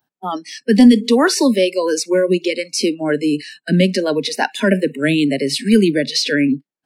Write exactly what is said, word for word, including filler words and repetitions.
Um, but then the dorsal vagal is where we get into more the amygdala, which is that part of the brain that is really registering